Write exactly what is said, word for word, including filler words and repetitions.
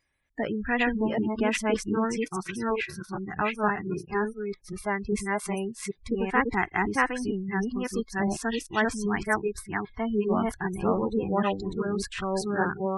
The impression of the gas-based storage of structures on the outside is accurate to scientists' essays to the fact that as having been inhibited by such lightning light, that he was unable to watch the world's through the